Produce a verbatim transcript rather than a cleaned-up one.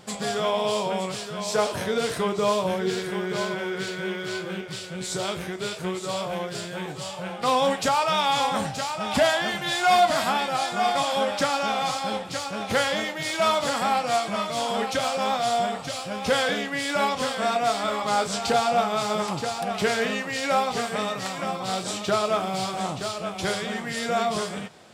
بیار شهر خدای شهر خدای نوکرم کی میرم حرم نوکرم کی میرم حرم نوکرم کی میرم حرم از کرم کی میرم حرم از کرم کی میرم